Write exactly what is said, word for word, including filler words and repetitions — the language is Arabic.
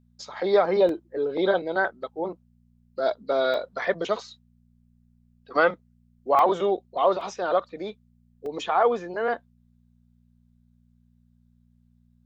صحيه هي الغيره، ان انا بكون ب... ب... بحب شخص، تمام، وعاوزه وعاوز احسن علاقتي بيه، ومش عاوز ان انا